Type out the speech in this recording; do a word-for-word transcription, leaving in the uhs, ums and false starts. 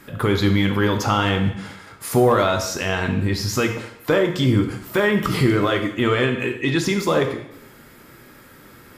Koizumi in real time for us, and he's just like, thank you, thank you. Like, you know, and it, it just seems like